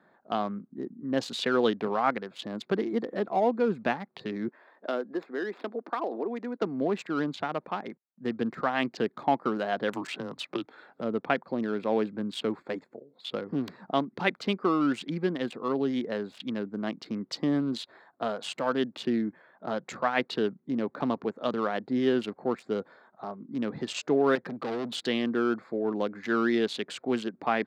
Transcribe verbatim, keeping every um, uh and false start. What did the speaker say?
um, necessarily derogative sense, but it, it all goes back to uh, this very simple problem. What do we do with the moisture inside a pipe? They've been trying to conquer that ever since, but uh, the pipe cleaner has always been so faithful. So, hmm. um, pipe tinkerers, even as early as you know the nineteen tens, uh, started to uh, try to you know come up with other ideas. Of course, the um, you know historic gold standard for luxurious, exquisite pipe